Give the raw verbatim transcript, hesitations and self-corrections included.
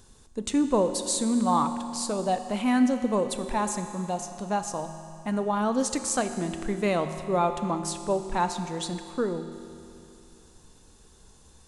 The two boats soon locked, so that the hands of the boats were passing from vessel to vessel, and the wildest excitement prevailed throughout amongst both passengers and crew.